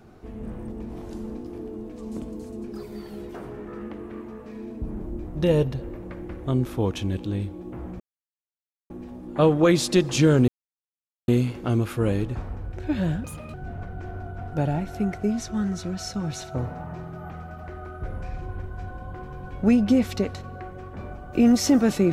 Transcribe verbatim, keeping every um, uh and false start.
Dead, unfortunately. A wasted journey, I'm afraid. Perhaps. But I think these ones resourceful. We gift it, in sympathy